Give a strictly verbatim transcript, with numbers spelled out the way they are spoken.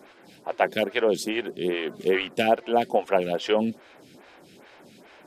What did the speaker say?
Atacar, quiero decir, eh, evitar la conflagración